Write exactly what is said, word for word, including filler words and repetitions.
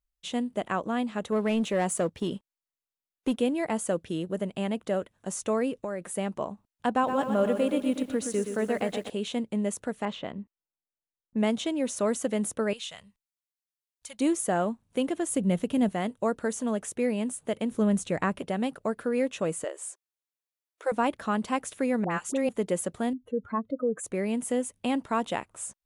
that outline how to arrange your S O P. Begin your S O P with an anecdote, a story, or example about what motivated you to pursue further education in this profession. Mention your source of inspiration. To do so, think of a significant event or personal experience that influenced your academic or career choices. Provide context for your mastery of the discipline through practical experiences and projects.